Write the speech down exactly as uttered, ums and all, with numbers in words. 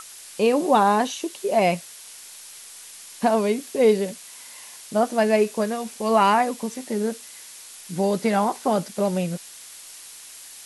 Eu acho que é. Talvez seja. Nossa, mas aí quando eu for lá, eu com certeza vou tirar uma foto, pelo menos.